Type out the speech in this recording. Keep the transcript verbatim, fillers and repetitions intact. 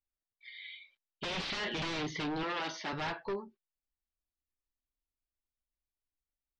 Ella le enseñó a Sabaco